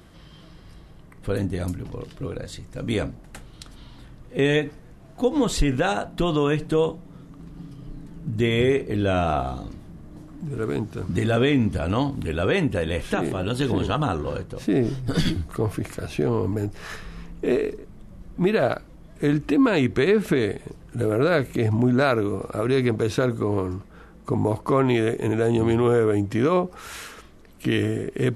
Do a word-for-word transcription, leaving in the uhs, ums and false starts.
Frente Amplio Progresista. Bien. Eh, ¿Cómo se da todo esto de la de la venta, de la venta, ¿no? De la venta, de la estafa, sí, no sé cómo sí. llamarlo esto. Sí, confiscación. Eh, mira, el tema Y P F, la verdad que es muy largo. Habría que empezar con, con Mosconi en el año mil novecientos veintidós, que